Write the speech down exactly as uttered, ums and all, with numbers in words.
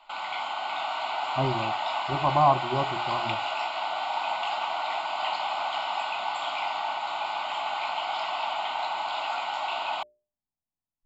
ايوه يرفع بقى عرضيات والكلام ده.